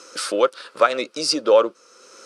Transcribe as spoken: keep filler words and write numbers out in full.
for, vai no Isidoro